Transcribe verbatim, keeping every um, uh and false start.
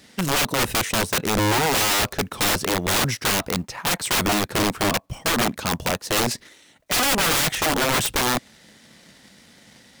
Local officials that a new law could cause a large drop in tax revenue coming from apartment complexes. And we're actually going to respond